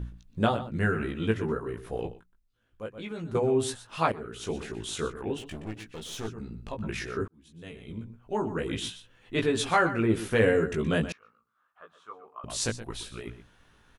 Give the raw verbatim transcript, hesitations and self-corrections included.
not merely literary folk, but even those higher social circles to which a certain publisher, whose name or race it is hardly fair to mention, had so obsequiously